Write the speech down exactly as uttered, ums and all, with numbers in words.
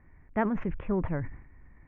That must have killed her.